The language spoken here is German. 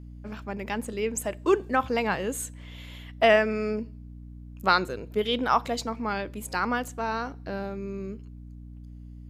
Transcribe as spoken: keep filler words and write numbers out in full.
einfach meine ganze Lebenszeit und noch länger ist. Ähm, Wahnsinn. Wir reden auch gleich nochmal, wie es damals war. Ähm,